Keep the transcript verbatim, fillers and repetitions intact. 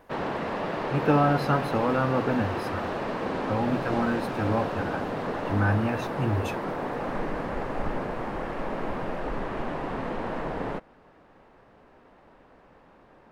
میتوانستم سؤالم را بنویسم و او میتوانست جواب دهد که معنیش این میشود.